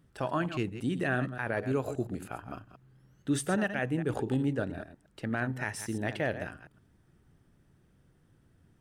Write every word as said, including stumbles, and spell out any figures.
تا آنکه دیدم عربی را خوب میفهمم. دوستان قدیم به خوبی میدانند که من تحصیل نکردم.